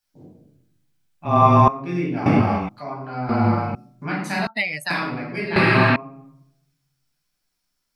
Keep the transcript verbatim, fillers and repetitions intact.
Ờ, cái gì nhỉ? Còn, à, matcha latte thì sao? Mình lại quên làm rồi.